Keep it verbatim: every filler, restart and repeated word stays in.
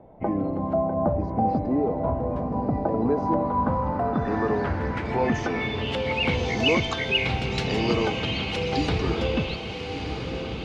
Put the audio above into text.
is be still and listen a little closer. Look a little deeper.